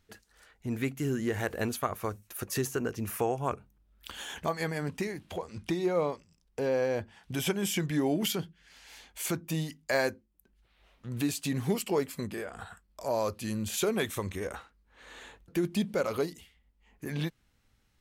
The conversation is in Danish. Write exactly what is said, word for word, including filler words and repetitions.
en vigtighed i at have et ansvar for, for tilstanden af dine forhold? Nå, men jamen, det, det er jo øh, det er sådan en symbiose, fordi at hvis din hustru ikke fungerer, og din søn ikke fungerer, det er jo dit batteri.